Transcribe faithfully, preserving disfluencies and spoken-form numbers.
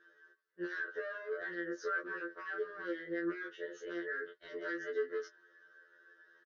Naturally, and an assortment of fighting men and merchants entered and exited the